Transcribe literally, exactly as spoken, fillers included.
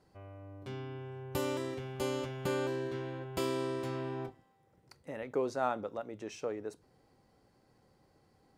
And it goes on, but let me just show you this.